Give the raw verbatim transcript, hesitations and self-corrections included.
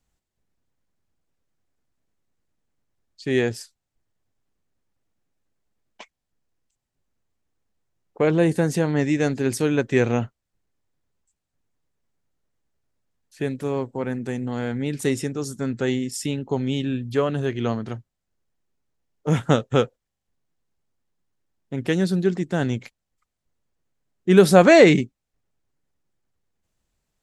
Sí es. ¿Cuál es la distancia medida entre el Sol y la Tierra? ciento cuarenta y nueve mil seiscientos setenta y cinco millones de kilómetros. ¿En qué año se hundió el Titanic? ¿Y lo sabéis?